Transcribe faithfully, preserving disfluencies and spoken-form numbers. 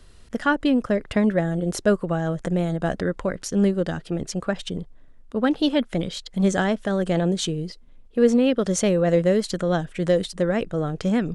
The copying clerk turned round and spoke a while with the man about the reports and legal documents in question, but when he had finished, and his eye fell again on the shoes, he was unable to say whether those to the left or those to the right belonged to him.